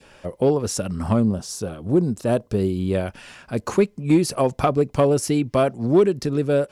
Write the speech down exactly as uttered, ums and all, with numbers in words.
are all of a sudden homeless. Uh, wouldn't that be uh, a quick use of public policy, but would it deliver